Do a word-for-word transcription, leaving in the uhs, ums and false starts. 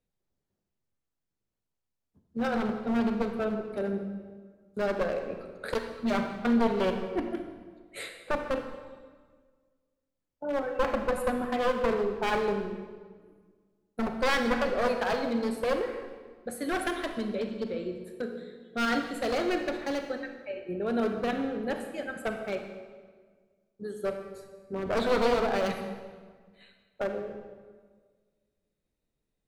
لا أنا مقتنعة جدا فعلا بالكلام ده. لا ده يعني كنت خدتني الحمد لله. كتر. هو الواحد بس أهم حاجة يفضل يتعلم. أنا مقتنعة إن الواحد أه يتعلم إنه يسامح، بس اللي هو سامحك من بعيد لبعيد. مع ألف سلامة أنت في حالك وأنا في حالي، اللي هو أنا قدام نفسي أنا مسامحاك. بالظبط. ما بقاش غبية بقى يعني. طيب.